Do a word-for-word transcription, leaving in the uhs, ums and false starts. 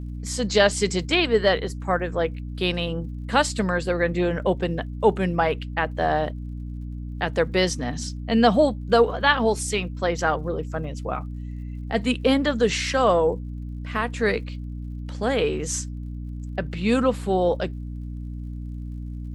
suggested to David that as part of like gaining customers, they were going to do an open open mic at the at their business, and the whole the, that whole scene plays out really funny as well. At the end of the show, Patrick plays a beautiful, a